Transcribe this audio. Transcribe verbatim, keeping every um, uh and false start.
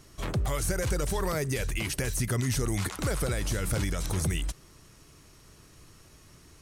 Ha szereted a Forma egyet és tetszik a műsorunk, ne felejts el feliratkozni.